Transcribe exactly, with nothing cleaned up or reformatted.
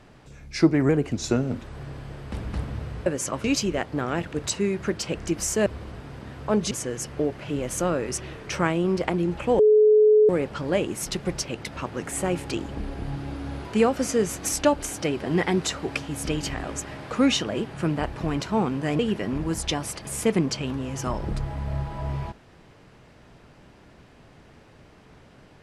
should be really concerned. Service off duty that night were two protective services officers or P S Os trained and employed by Victoria Police to protect public safety. The officers stopped Stephen and took his details. Crucially, from that point on, Stephen was just seventeen years old.